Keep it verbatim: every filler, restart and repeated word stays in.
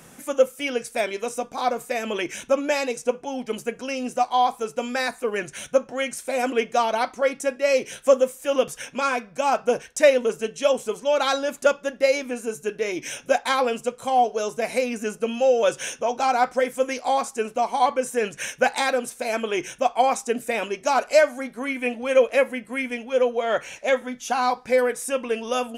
For the Felix family, the Zapata family, the Mannix, the Bouldrams, the Gleans, the Arthurs, the Matherins, the Briggs family, God. I pray today for the Phillips, my God, the Taylors, the Josephs. Lord, I lift up the Davises today, the Allens, the Caldwells, the Hayeses, the Moores. Oh, God, I pray for the Austins, the Harbisons, the Adams family, the Austin family. God, every grieving widow, every grieving widower, every child, parent, sibling, loved